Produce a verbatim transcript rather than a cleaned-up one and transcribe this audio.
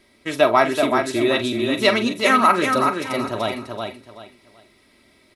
that wide receiver too that he needs. I mean, he, Aaron Rodgers doesn't tend to like to like.